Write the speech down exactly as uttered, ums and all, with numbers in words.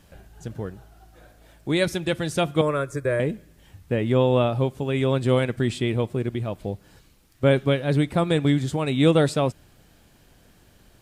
It's important. We have some different stuff going on today that you'll uh, hopefully you'll enjoy and appreciate. Hopefully it'll be helpful. But but as we come in, we just want to yield ourselves